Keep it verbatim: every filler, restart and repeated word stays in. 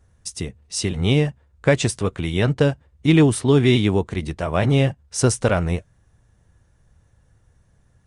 сильнее, качество клиента или условия его кредитования со стороны